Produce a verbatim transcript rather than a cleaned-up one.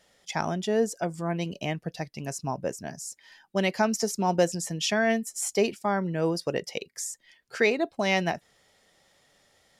challenges of running and protecting a small business. When it comes to small business insurance, State Farm knows what it takes. Create a plan that